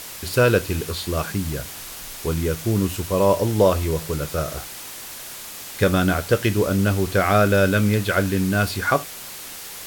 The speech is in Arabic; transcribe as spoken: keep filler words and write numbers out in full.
رسالة الإصلاحية وليكونوا سفراء الله وخلفاءه. كما نعتقد أنه تعالى لم يجعل للناس حق